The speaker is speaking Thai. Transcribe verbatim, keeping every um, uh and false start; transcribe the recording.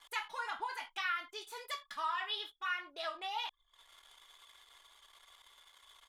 จะคุยกับผู้จัดการดิฉันจะขอรีฟันเดี๋ยวนี้